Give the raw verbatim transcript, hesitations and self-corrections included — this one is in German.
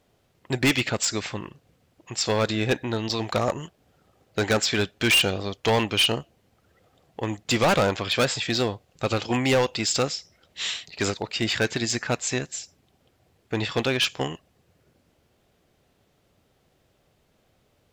eine Babykatze gefunden. Und zwar war die hinten in unserem Garten. Da sind ganz viele Büsche, also Dornbüsche. Und die war da einfach, ich weiß nicht wieso. Hat halt rummiaut, dies, das. Ich hab gesagt, okay, ich rette diese Katze jetzt. Bin ich runtergesprungen.